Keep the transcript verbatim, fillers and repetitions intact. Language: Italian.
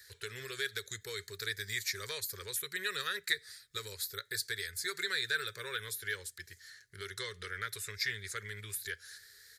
tutto il numero verde a cui poi potrete dirci la vostra, la vostra opinione o anche la vostra esperienza. Io prima di dare la parola ai nostri ospiti, vi lo ricordo, Renato Soncini di Farmindustria